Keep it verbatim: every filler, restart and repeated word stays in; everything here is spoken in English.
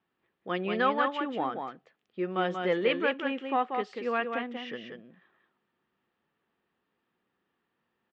When you know what you want, you must deliberately focus your attention